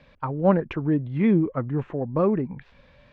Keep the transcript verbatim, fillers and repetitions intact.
I want it to rid you of your forebodings.